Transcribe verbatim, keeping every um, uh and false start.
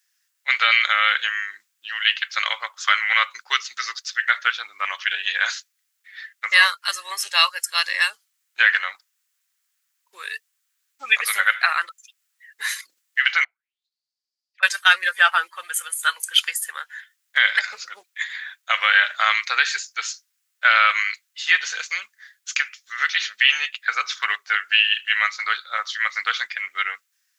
Und dann äh, im Juli gibt es dann auch noch für einen Monat einen kurzen Besuch zurück nach Deutschland und dann auch wieder hierher. Also, ja, also wohnst du da auch jetzt gerade, ja? Ja, genau. Cool. Und wie bist also, du... Ah, anders. Wie bitte? Ich wollte fragen, wie du auf Japan gekommen bist, aber das ist ein anderes Gesprächsthema. Ja, das ist gut. Aber ja, ähm, tatsächlich ist das ähm, hier das Essen, es gibt wirklich wenig Ersatzprodukte, wie, wie man es in, Deutsch, also wie man es in Deutschland kennen würde.